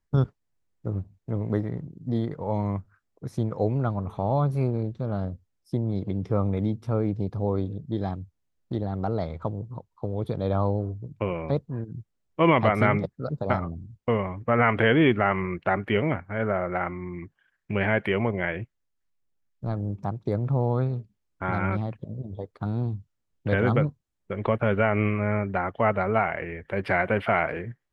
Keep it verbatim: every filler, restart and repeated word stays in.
Ừ. Ừ. Ừ. Bây giờ đi ờ, xin ốm là còn khó chứ chứ là xin nghỉ bình thường để đi chơi thì thôi, đi làm đi làm bán lẻ không không, không có chuyện này đâu. Ờ. Tết Ơ mà hai bạn chín làm Tết vẫn phải bạn, làm. ờ, bạn làm thế thì làm tám tiếng à hay là làm mười hai tiếng một ngày? Làm tám tiếng thôi, làm À, mười hai tiếng thì phải căng, thế mệt thì vẫn lắm. vẫn có thời gian ờ, đá qua đá lại tay trái tay phải.